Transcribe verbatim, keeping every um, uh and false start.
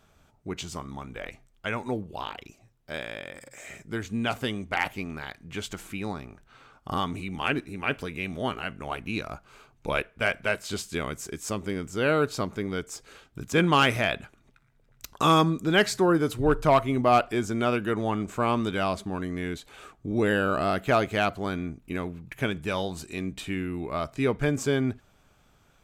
which is on Monday. I don't know why. Uh, there's nothing backing that, just a feeling. Um, he might he might play game one. I have no idea, but that that's just, you know, it's it's something that's there. It's something that's that's in my head. Um, the next story that's worth talking about is another good one from the Dallas Morning News, where uh, Callie Kaplan, you know, kind of delves into uh, Theo Pinson.